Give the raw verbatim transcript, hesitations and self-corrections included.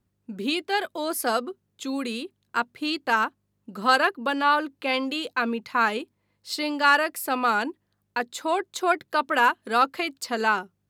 भीतर ओसब चूड़ी आ फीता, घरक बनाओल कैंडी आ मिठाई, शृंगारक समान आ छोट छोट कपड़ा रखैत छलाह।